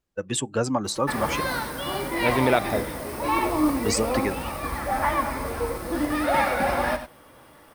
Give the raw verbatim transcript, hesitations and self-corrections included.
لبسه الجزمه الستارز ما بيعرفش يلعب. لازم يلعب حاجه. بالظبط كده.